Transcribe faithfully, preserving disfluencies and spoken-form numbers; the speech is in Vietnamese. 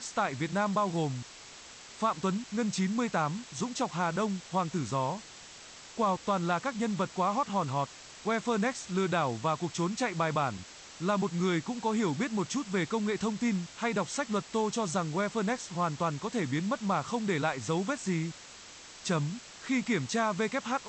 tại Việt Nam bao gồm Phạm Tuấn, Ngân chín mươi tám, Dũng Chọc Hà Đông, Hoàng Tử Gió. Wow, toàn là các nhân vật quá hot hòn hot. Wefernex lừa đảo và cuộc trốn chạy bài bản. Là một người cũng có hiểu biết một chút về công nghệ thông tin hay đọc sách luật, tôi cho rằng Wefernex hoàn toàn có thể biến mất mà không để lại dấu vết gì. Chấm. Khi kiểm tra W H